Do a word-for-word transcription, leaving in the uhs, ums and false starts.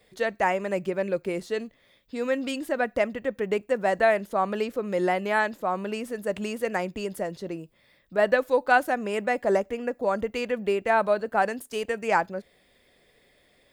a time in a given location, human beings have attempted to predict the weather informally for millennia and formally since at least the nineteenth century. Weather forecasts are made by collecting the quantitative data about the current state of the atmosphere.